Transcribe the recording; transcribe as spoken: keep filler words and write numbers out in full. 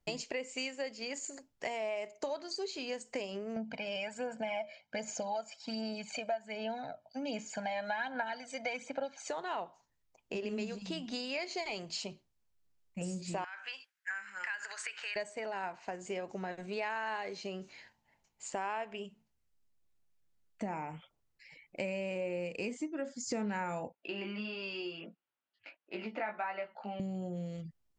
A gente precisa disso é, todos os dias. Tem empresas, né, pessoas que se baseiam nisso, né, na análise desse profissional. Ele Entendi. meio que guia a gente, Entendi. sabe? Uhum. Caso você queira, sei lá, fazer alguma viagem, sabe? Tá. É, esse profissional, ele, ele trabalha com